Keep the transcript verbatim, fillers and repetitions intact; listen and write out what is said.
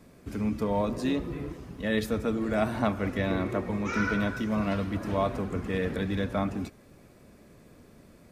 Venuto oggi, ieri è stata dura perché è una tappa molto impegnativa, non ero abituato perché tra i dilettanti